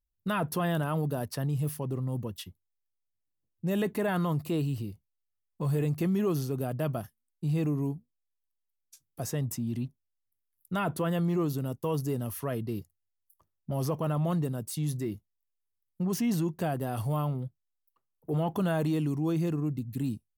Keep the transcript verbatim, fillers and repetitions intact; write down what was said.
na-atụ anya na anwụ ga-acha n'ihe fọdụrụ n'ụbọchị. N'elekere anọ nke ehihie, ohere nke mmiri ozuzo ga-adaba ihe ruru pasentị iri, na-atụ anya mmiri ozuzo na Tọzdee na Fraịde, ma ọzọkwa na Mọnde na Tuzdee. Ngwụsị izu ụka a ga-ahụ anwụ okpomọkụ na-arị elu ruo ihe ruru digrii